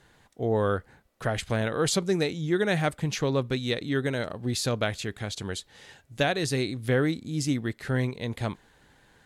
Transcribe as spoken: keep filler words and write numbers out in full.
or CrashPlan or something that you're going to have control of, but yet you're going to resell back to your customers. That is a very easy recurring income.